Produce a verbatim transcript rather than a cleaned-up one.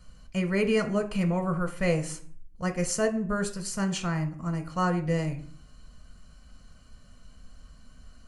A radiant look came over her face, like a sudden burst of sunshine on a cloudy day.